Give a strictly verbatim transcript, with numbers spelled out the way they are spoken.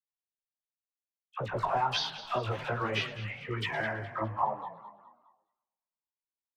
With the collapse of the Federation, he returned from home.